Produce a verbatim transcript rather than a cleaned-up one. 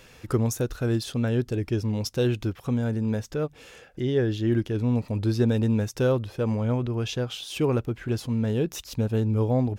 J'ai commencé à travailler sur Marriott à l'occasion de mon stage de première année de master et euh, j'ai eu l'occasion donc en deuxième année de master de faire mon erreur de recherche sur la population de Mayotte, ce qui m'a permis de me rendre